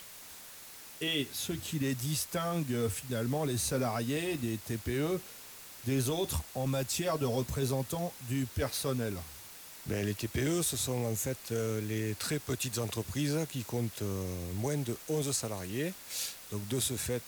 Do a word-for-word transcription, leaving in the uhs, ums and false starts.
et ce qui les distingue finalement, les salariés des T P E, des autres en matière de représentants du personnel? Ben, les T P E, ce sont en fait euh, les très petites entreprises qui comptent euh, moins de onze salariés. Donc de ce fait,